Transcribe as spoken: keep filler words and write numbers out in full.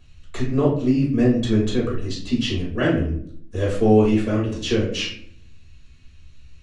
could not leave men to interpret his teaching at random, therefore he founded the church.